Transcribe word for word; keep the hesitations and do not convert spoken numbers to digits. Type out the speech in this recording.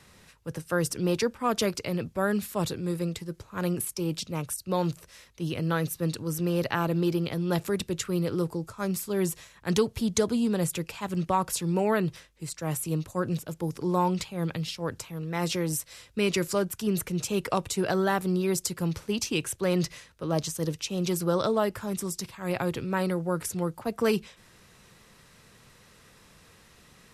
With the first major project in Burnfoot moving to the planning stage next month. The announcement was made at a meeting in Lifford between local councillors and O P W Minister Kevin Boxer-Moran, who stressed the importance of both long-term and short-term measures. Major flood schemes can take up to eleven years to complete, he explained, but legislative changes will allow councils to carry out minor works more quickly.